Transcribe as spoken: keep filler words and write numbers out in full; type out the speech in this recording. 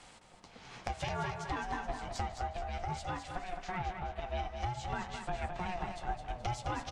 This much for your payments, this much for your payments, this much